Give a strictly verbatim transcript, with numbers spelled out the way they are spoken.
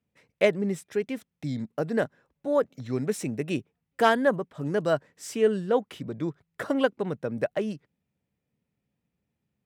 administrative team ꯑꯗꯨꯅ ꯄꯣꯠ ꯌꯣꯟꯕꯁꯤꯡꯗꯒꯤ ꯀꯥꯟꯅꯕ ꯐꯪꯅꯕ ꯁꯦꯜ ꯂꯧꯈꯤꯕꯗꯨ ꯈꯪꯂꯛꯄ ꯃꯇꯝꯗ ꯑꯩ